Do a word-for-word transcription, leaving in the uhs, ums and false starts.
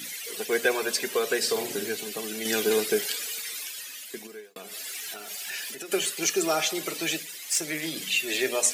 Takový tematicky pojatý song, takže jsem tam zmínil tyhle ty figury. Je to troš, trošku zvláštní, protože se vyvíjíš, že vlastně